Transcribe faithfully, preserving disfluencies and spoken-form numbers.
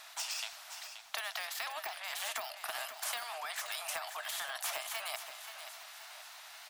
对对对，所以我感觉也是这种可能先入为主的印象，或者是前些年